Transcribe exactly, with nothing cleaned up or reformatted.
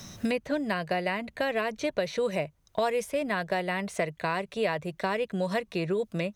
मिथुन नागालैंड का राज्य पशु है और इसे नागालैंड सरकार की आधिकारिक मुहर के रूप में